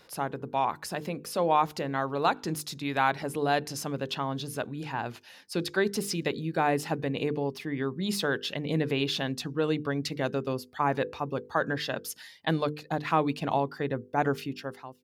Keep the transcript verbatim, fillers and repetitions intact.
outside of the box. I think so often our reluctance to do that has led to some of the challenges that we have. So it's great to see that you guys have been able, through your research and innovation, to really bring together those private-public partnerships and look at how we can all create a better future of health.